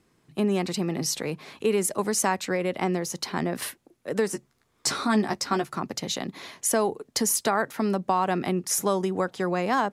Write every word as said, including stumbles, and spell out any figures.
in the entertainment industry. It is oversaturated, and there's a ton of there's a ton, a ton of competition. So to start from the bottom and slowly work your way up